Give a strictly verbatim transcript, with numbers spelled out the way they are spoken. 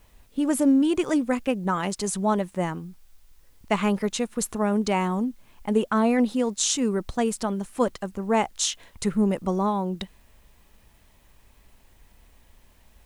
He was immediately recognized as one of them. The handkerchief was thrown down, and the iron-heeled shoe replaced on the foot of the wretch to whom it belonged.